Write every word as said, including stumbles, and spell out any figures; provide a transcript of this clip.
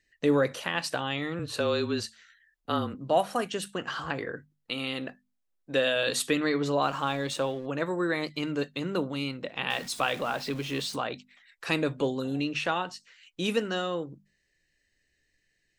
They were a cast iron, so it was um, ball flight just went higher, and the spin rate was a lot higher. So whenever we were in the in the wind at Spyglass, it was just like kind of ballooning shots, even though